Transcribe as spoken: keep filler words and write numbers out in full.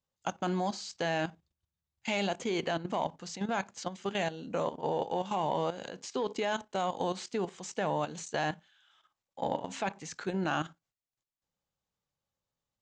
att man måste hela tiden vara på sin vakt som förälder och, och ha ett stort hjärta och stor förståelse och faktiskt kunna